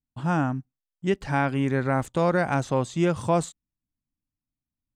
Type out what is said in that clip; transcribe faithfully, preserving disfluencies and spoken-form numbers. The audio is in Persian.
هم یه تغییر رفتار اساسی خاص